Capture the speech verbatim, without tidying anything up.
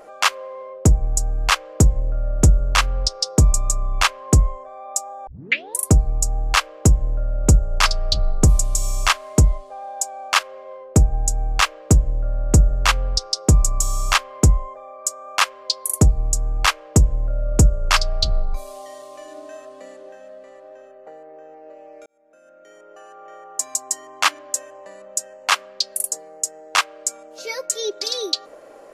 Chucky B.